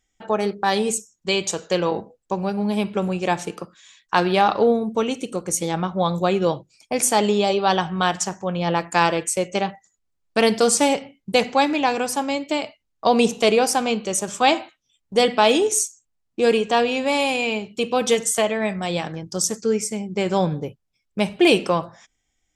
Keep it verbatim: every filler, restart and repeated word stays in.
por el país. De hecho, te lo pongo en un ejemplo muy gráfico. Había un político que se llama Juan Guaidó. Él salía, iba a las marchas, ponía la cara, etcétera. Pero entonces, después milagrosamente o misteriosamente se fue del país y ahorita vive tipo jet setter en Miami. Entonces tú dices, ¿de dónde? ¿Me explico?